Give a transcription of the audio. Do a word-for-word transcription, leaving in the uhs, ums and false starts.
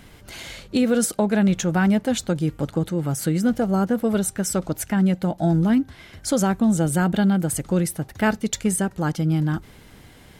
И врз ограничувањата што ги подготвува сојузната влада во врска со коцкањето онлайн со закон за забрана да се користат картички за плаќање на